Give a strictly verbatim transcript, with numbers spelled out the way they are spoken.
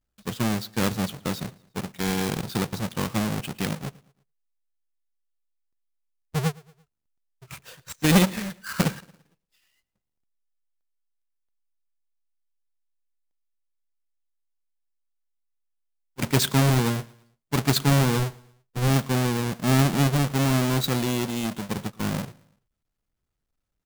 personas quedarse en su casa porque se la pasan trabajando mucho tiempo. Sí. Porque es cómodo, porque es cómodo, muy cómodo, muy, muy, muy cómodo no salir y toparte con